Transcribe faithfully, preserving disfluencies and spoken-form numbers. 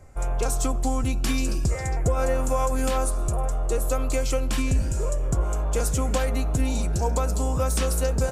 Just to pull the key, whatever we hustle, there's some cash on key. Just to buy the cream, Mobas Google so seven.